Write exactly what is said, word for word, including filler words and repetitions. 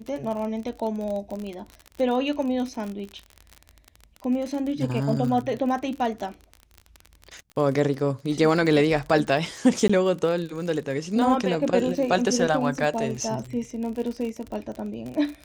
Normalmente como comida. Pero hoy he comido sándwich. He comido sándwich de que con Ah. tomate, tomate y palta. Oh, qué rico. Y qué Sí. bueno que le digas palta, ¿eh? Porque luego todo el mundo le está diciendo, no, No, que pero la es que en Perú pal- se, en palta es Perú el se dice aguacate. palta. Sí. Sí, sí, no, en Perú se dice palta también.